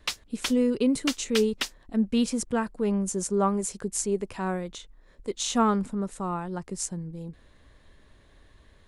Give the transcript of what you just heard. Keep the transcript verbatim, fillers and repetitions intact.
He flew into a tree and beat his black wings as long as he could see the carriage, that shone from afar like a sunbeam.